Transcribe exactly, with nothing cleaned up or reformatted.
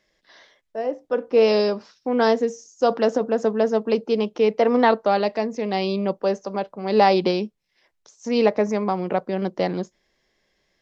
¿Sabes? Porque uf, una vez es sopla, sopla, sopla, sopla y tiene que terminar toda la canción ahí, no puedes tomar como el aire. Si la canción va muy rápido, no te dan los